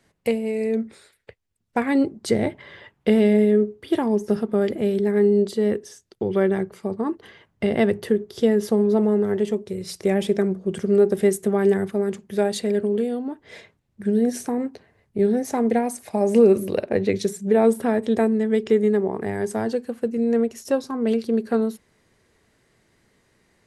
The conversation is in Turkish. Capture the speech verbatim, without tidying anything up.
Ee, Bence e, biraz daha böyle eğlence olarak falan e, evet, Türkiye son zamanlarda çok gelişti. Gerçekten Bodrum'da da festivaller falan çok güzel şeyler oluyor ama Yunanistan Yunanistan biraz fazla hızlı açıkçası. Biraz tatilden ne beklediğine bağlı. Eğer sadece kafa dinlemek istiyorsan belki Mykonos.